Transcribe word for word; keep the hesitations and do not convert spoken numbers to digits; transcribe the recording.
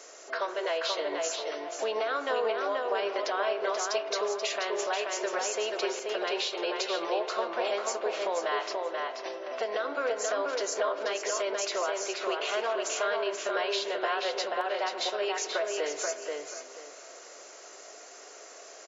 Combinations. We now know in what way the diagnostic tool translates the received information into a more comprehensible format. The number itself does not make sense to us if we cannot assign information about it to what it actually expresses.